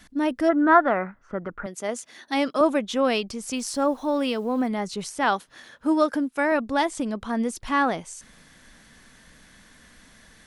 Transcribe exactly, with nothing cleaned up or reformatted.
"My good mother," said the princess, "I am overjoyed to see so holy a woman as yourself, who will confer a blessing upon this palace."